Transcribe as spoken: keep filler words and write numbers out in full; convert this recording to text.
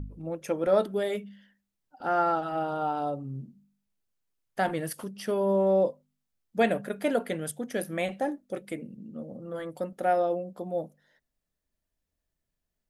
mucho Broadway. Ah, también escucho, bueno, creo que lo que no escucho es metal, porque no, no he encontrado aún como